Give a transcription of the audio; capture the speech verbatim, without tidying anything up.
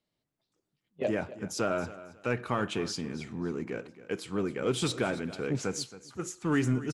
Yeah, yeah, it's uh that car chase scene is really good. It's really good. Let's just dive into it because that's that's the reason. This